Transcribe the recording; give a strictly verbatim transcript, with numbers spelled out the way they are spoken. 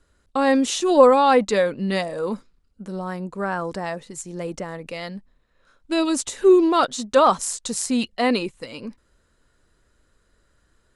I'm sure I don't know, the lion growled out as he lay down again. There was too much dust to see anything.